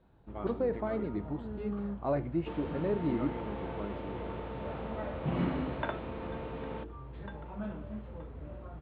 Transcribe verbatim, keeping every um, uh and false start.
Proto je fajn ji vypustit, ale když tu energii vypustit,